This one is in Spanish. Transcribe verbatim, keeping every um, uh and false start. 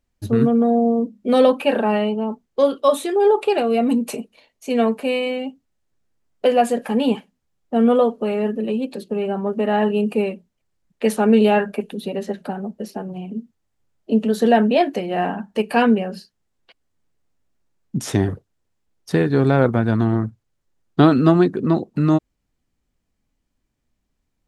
Ujú. Uno no, no lo querrá, diga- o, o si uno lo quiere, obviamente, sino que es la cercanía. O sea, uno lo puede ver de lejitos, pero digamos ver a alguien que, que es familiar, que tú sí eres cercano, pues también, incluso el ambiente ya te cambias. Sí, sí, yo la verdad ya no, no, no me, no, no